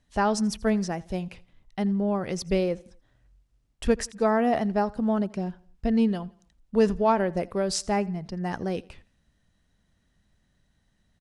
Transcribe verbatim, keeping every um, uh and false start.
Thousand springs, I think, and more is bathed, twixt Garda and Valcamonica, Pennino, with water that grows stagnant in that lake.